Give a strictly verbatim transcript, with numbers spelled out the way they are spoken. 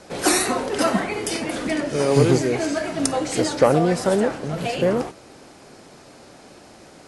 What we're going to do is we're going to uh, what is this? Look at the motion astronomy assignment? Okay.